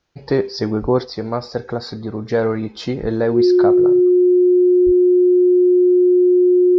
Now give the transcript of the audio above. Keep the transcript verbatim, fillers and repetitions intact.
Segue corsi e masterclass di Ruggero Ricci e Lewis Kaplan.